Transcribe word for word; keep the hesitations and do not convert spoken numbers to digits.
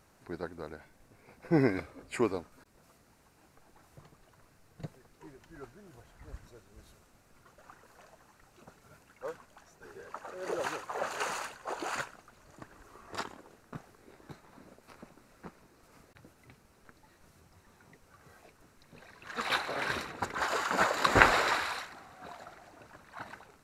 и так далее. Что там?